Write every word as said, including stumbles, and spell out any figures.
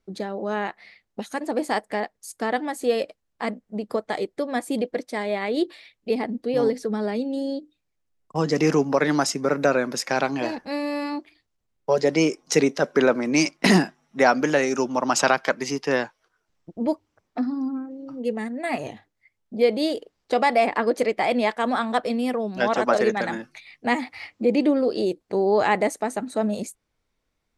Jawa. Bahkan sampai saat ka- sekarang masih ad- di kota itu masih dipercayai dihantui oleh Oh, Sumalaini. oh jadi rumornya masih beredar ya sampai sekarang ya. Mm-mm. Oh jadi cerita film ini diambil dari rumor masyarakat di situ ya. Buk, em, gimana ya? Jadi coba deh aku ceritain ya, kamu anggap ini Nah, rumor coba atau gimana? ceritain aja. Nah, jadi dulu itu ada sepasang suami istri